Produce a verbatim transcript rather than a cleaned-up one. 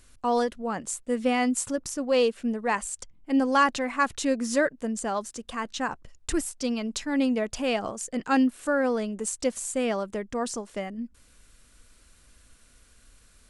All at once, the van slips away from the rest, and the latter have to exert themselves to catch up, twisting and turning their tails and unfurling the stiff sail of their dorsal fin.